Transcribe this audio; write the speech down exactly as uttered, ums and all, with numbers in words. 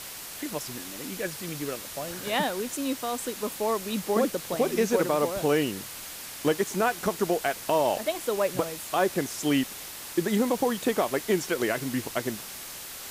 People have seen it in a minute. You guys have seen me do it on the plane. Yeah, we've seen you fall asleep before we board what, the plane. What is it about a plane? Like, it's not comfortable at all. I think it's the white noise. But I can sleep even before you take off. Like, instantly, I can be. I can